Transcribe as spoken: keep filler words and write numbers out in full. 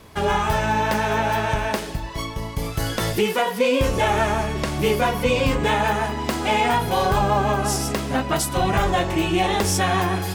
Viva a vida, viva a vida, é a voz da Pastoral da Criança.